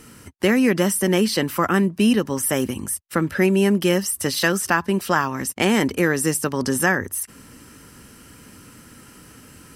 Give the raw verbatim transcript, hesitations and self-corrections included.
They're your destination for unbeatable savings, from premium gifts to show-stopping flowers and irresistible desserts.